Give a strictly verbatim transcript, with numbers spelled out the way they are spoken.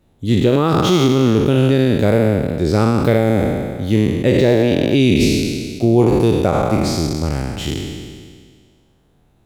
yہِ جماعت چھُ یِمن لُکن ہٕنٛدٮ۪ن گرن انتظام کران یِم ایچ آئی وی ایڈز کوڑ تہٕ تاپٕکۍ سۭتۍ مران چھِ